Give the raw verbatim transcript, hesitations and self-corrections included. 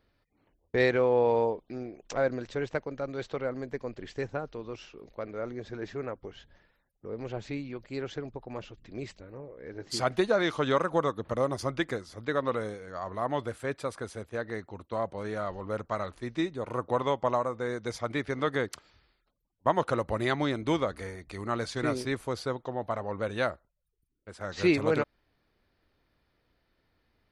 Pero, mm, a ver, Melchor está contando esto realmente con tristeza. Todos, cuando alguien se lesiona, pues lo vemos así. Yo quiero ser un poco más optimista, ¿no? Es decir... Santi ya dijo, yo recuerdo que, perdona Santi, que Santi cuando le hablábamos de fechas que se decía que Courtois podía volver para el City, yo recuerdo palabras de, de Santi diciendo que, vamos, que lo ponía muy en duda, que, que una lesión sí. así fuese como para volver ya. O sea, que sí, bueno... Otro...